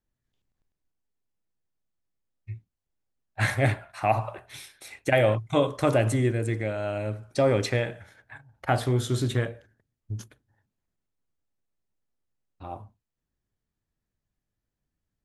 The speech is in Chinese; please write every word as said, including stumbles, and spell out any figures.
好，加油，拓拓展自己的这个交友圈，踏出舒适圈。好。